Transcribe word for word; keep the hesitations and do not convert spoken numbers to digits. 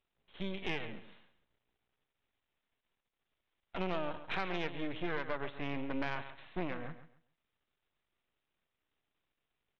He is. I don't know how many of you here have ever seen The Masked Singer.